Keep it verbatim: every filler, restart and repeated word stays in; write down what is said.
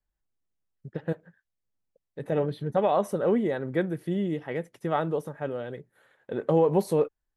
انت انت لو مش متابع اصلا قوي يعني بجد في حاجات كتير عنده اصلا حلوه يعني. هو بص، هو